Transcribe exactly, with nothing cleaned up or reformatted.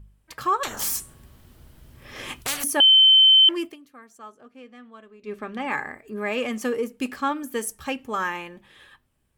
cause. And so we think to ourselves, okay, then what do we do from there, right? And so it becomes this pipeline